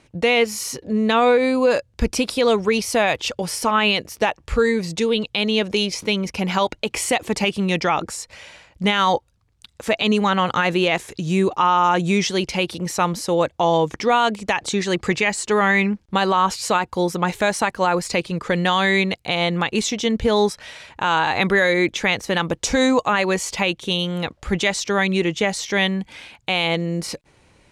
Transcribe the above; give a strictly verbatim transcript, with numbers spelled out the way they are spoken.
There's no particular research or science that proves doing any of these things can help except for taking your drugs. Now, for anyone on I V F, you are usually taking some sort of drug. That's usually progesterone. My last cycles, my first cycle, I was taking Crenone and my estrogen pills. Uh, embryo transfer number two, I was taking progesterone, eudogestrone, and